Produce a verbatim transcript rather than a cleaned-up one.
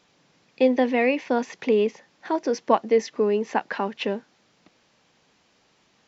in the very first place how to spot this growing subculture